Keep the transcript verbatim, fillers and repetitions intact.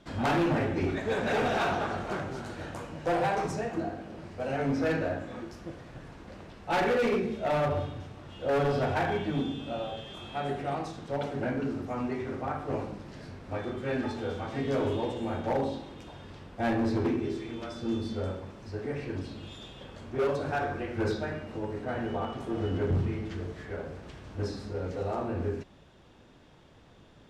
Money might be. But having said that, but having said that, I really uh, was happy to uh, have a chance to talk to members of the foundation, apart from my good friend Mister Makija, who was also my boss, and Mister V K Srinivasan's uh, suggestions. We also have a great respect for the kind of articles and reportage which uh, Missus Dalal and